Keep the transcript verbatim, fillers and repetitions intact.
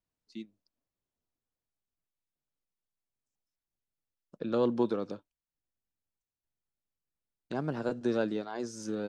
تين. اللي هو البودرة ده. يا عم الحاجات دي غالية، انا عايز